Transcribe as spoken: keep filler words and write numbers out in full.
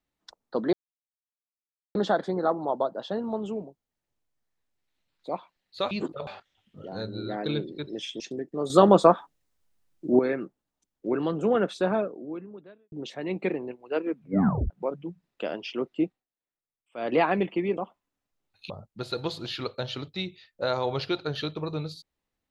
طب ليه مش عارفين يلعبوا مع بعض؟ عشان المنظومه. صح صح طبعا يعني, يعني مش مش متنظمه. صح. و والمنظومه نفسها والمدرب، مش هننكر ان المدرب برضو كأنشيلوتي فليه عامل كبير. صح. بس بص انشيلوتي هو مشكله انشيلوتي برضه الناس